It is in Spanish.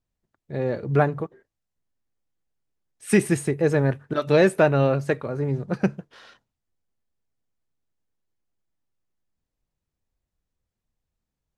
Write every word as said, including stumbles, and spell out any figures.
Eh, blanco. Sí, sí, sí, ese mero. Lo tuéstano seco, así mismo.